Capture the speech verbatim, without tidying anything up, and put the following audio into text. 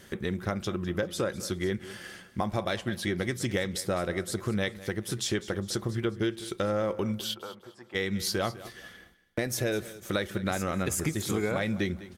mitnehmen kann, statt über die Webseiten zu gehen. Mal ein paar Beispiele zu geben. Da gibt es die GameStar, da gibt es die Connect, da gibt es die Chip, da gibt es die Computerbild äh, und äh, Games, ja. Men's Health, vielleicht für den einen oder anderen. Es gibt nicht so mein Ding.